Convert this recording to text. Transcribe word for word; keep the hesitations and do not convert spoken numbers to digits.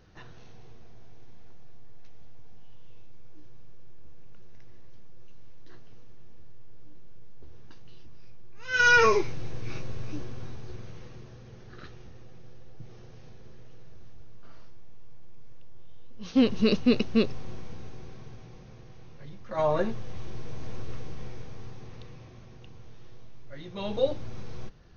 Are you crawling? Are you mobile?